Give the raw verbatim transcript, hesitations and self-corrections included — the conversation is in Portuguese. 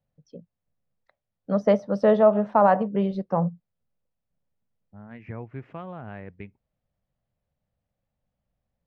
Não sei se você já ouviu falar de Bridgerton. Ah, já ouvi falar, é bem